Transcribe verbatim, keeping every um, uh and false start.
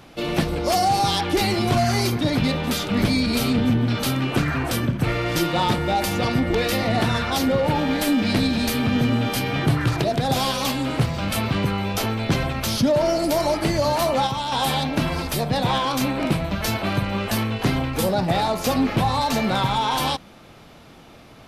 Oh, I can't wait to hit the street. Cause I've got somewhere I know we'll meet. Step it out, sure gonna be alright. Step it out, gonna have some fun tonight.